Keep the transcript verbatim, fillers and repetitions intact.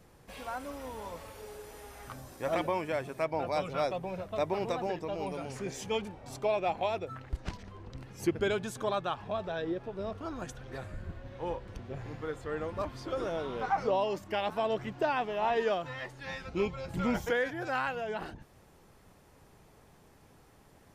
Lá no... Já tá bom, já, já tá bom, vaza, vaza. Tá bom, já tá, tá bom, tá bom, tá bom, tá bom. Sinal de escola da roda. Se o pneu de escola da roda, aí é problema pra nós, tá ligado? Ô, oh, o compressor não tá funcionando, velho. Ó, os caras falaram que tá, velho. Aí, ó. Não, não sei de nada.